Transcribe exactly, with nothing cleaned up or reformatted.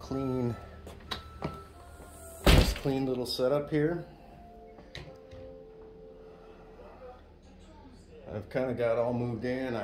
clean, nice clean little setup here. I've kind of got all moved in.